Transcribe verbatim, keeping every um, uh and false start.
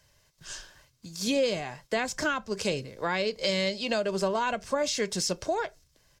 Yeah, that's complicated, right? And, you know, there was a lot of pressure to support